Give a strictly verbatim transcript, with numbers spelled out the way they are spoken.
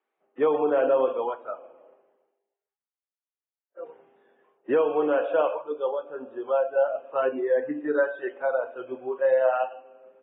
yau muna nawa ga wata yau muna sha hudu ga watan Jumada a Saniya, hijira shekara ta dubu ɗaya